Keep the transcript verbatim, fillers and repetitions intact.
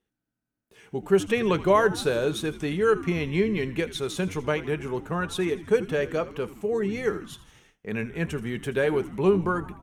Well, Christine Lagarde says if the European Union gets a central bank digital currency, it could take up to four years. In an interview today with Bloomberg,